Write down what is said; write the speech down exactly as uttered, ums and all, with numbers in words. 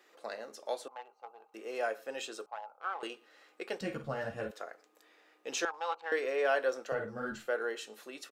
plans also made it so that if the A I finishes a plan early, it can take a plan ahead of time. Ensure military A I doesn't try to merge Federation fleets